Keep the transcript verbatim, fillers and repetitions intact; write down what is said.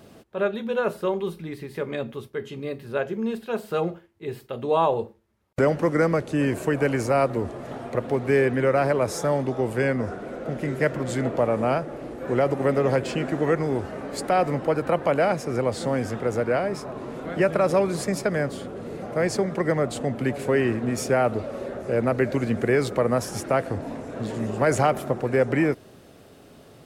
para a liberação dos licenciamentos pertinentes à administração estadual. É um programa que foi idealizado para poder melhorar a relação do governo com quem quer produzir no Paraná. Olhar do governador Ratinho que o governo do estado não pode atrapalhar essas relações empresariais e atrasar os licenciamentos. Então esse é um programa Descomplique que foi iniciado é, na abertura de empresas. O Paraná se destaca os mais rápidos para poder abrir.